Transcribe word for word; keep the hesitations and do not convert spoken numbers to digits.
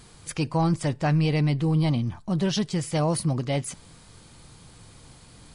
Koncert Amire Medunjanin održat će se osmog decembra